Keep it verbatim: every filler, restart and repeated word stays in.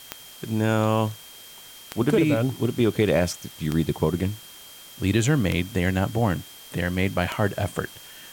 No. Would it, be, would it be okay to ask, do you read the quote again? Leaders are made, they are not born. They are made by hard effort.